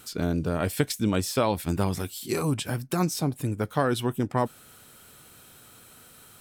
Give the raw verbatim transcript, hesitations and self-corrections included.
and uh, I fixed it myself, and I was like, huge, I've done something. The car is working properly.